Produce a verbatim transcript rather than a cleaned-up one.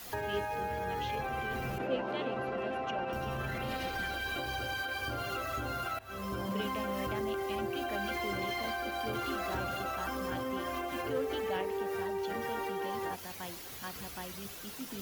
Facebook नक्षेत्री Hector exodus चौकी की घटना। ग्रेटर नोएडा में एंट्री करने को लेकर सिक्योरिटी गार्ड के साथ मारपीट। सिक्योरिटी गार्ड के साथ जमकर की गई हाथापाई। हाथापाई में सीसीटीवी